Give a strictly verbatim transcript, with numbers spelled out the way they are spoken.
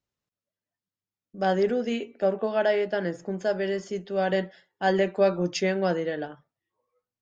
Badirudi gaurko garaietan hezkuntza berezituaren aldekoak gutxiengoa direla.